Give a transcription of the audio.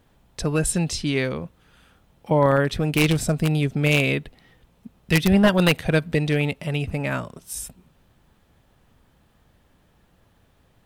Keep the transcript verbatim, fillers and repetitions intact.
to listen to you or to engage with something you've made, they're doing that when they could have been doing anything else.